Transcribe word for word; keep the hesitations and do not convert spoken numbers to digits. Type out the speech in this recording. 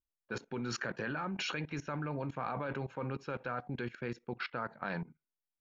Das Bundeskartellamt schränkt die Sammlung und Verarbeitung von Nutzerdaten durch Facebook stark ein.